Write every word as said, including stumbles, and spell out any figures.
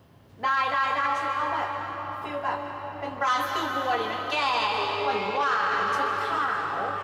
ได้ได้ได้ฉันเอาแบบฟิลแบบเป็นบรานซ์ตูบัวดีนะแกหวานหวานชุดขาว